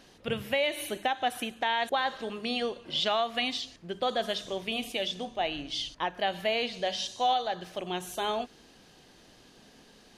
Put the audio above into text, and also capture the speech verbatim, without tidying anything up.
Prevê-se capacitar quatro mil jovens de todas as províncias do país, através da Escola de Formação